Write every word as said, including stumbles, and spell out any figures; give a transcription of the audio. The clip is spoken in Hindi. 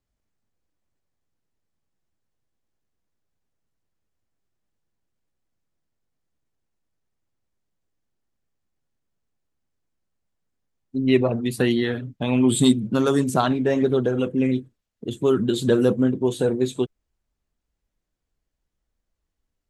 ये बात भी सही है। हम उसी मतलब इंसान ही देंगे तो डेवलपमेंट, उसको डेवलपमेंट को, सर्विस को